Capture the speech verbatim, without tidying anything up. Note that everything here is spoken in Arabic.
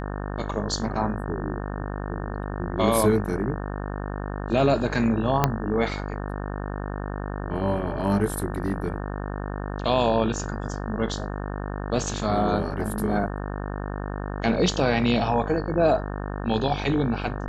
فاكره سمعت عنه. جروب اه سبعة تقريبا. لا لا، ده كان اللي هو عند الواحة كده. اه اه عرفته الجديد ده. اه اه لسه كان فاتح من قريب ساعة. بس اه عرفته. فكان كان قشطة يعني. هو كده كده موضوع حلو إن حد